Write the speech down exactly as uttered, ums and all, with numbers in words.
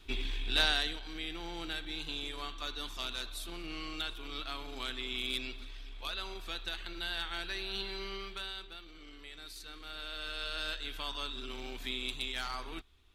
لا يؤمنون به وقد خلت سنة الأولين ولو فتحنا عليهم بابا من السماء فظلوا فيه يعرجون